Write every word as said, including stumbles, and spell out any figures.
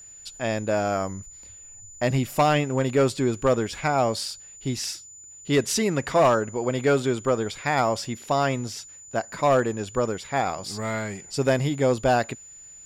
and um, and he find when he goes to his brother's house, he's he had seen the card, but when he goes to his brother's house, he finds that card in his brother's house. Right. So then he goes back